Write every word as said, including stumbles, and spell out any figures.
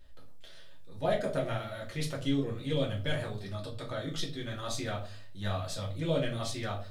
Vaikka tämä Krista Kiurun iloinen perheuutinen on totta kai yksityinen asia ja se on iloinen asia,